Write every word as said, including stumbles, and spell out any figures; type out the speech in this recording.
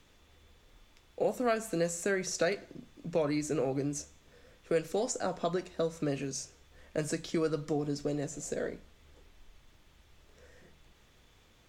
Authorise the necessary state bodies and organs to enforce our public health measures and secure the borders where necessary.